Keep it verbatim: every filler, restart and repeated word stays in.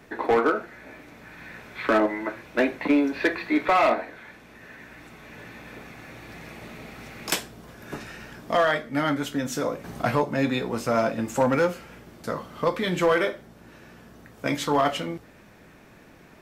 recorder from nineteen sixty-five. All right, now I'm just being silly. I hope maybe it was uh, informative. So, hope you enjoyed it. Thanks for watching.